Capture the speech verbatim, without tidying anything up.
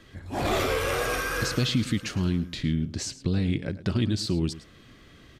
Especially if you're trying to display a dinosaur's